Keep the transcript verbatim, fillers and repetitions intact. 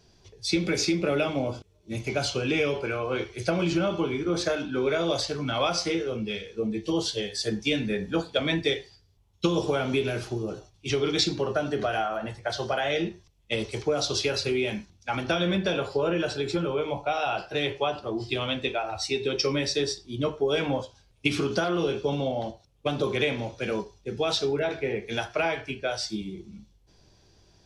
Siempre, siempre hablamos, en este caso de Leo, pero estamos ilusionados porque creo que se ha logrado hacer una base donde, donde todos se, se entienden. Lógicamente, todos juegan bien al fútbol. Y yo creo que es importante, para, en este caso para él, eh, que pueda asociarse bien. Lamentablemente a los jugadores de la selección los vemos cada tres, cuatro, últimamente cada siete, ocho meses y no podemos disfrutarlo de cómo, cuánto queremos, pero te puedo asegurar que, que en las prácticas y